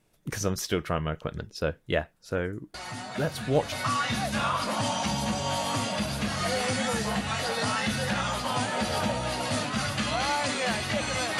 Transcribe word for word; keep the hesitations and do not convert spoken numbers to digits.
because I'm still trying my equipment. So yeah, so let's watch.